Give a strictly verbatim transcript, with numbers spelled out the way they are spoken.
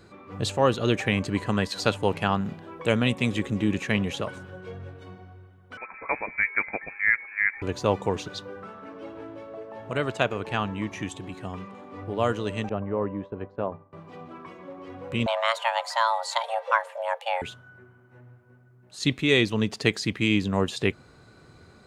As far as other training to become a successful accountant, there are many things you can do to train yourself. Excel courses. Whatever type of accountant you choose to become will largely hinge on your use of Excel. Being a master of Excel will set you apart from your peers. C P As will need to take C P Es in order to stay